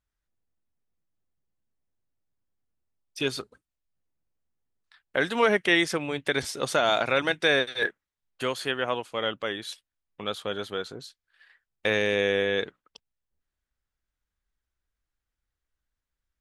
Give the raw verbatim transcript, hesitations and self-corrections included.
Sí, eso. El último viaje que hice muy interesante, o sea, realmente yo sí he viajado fuera del país unas varias veces. Eh,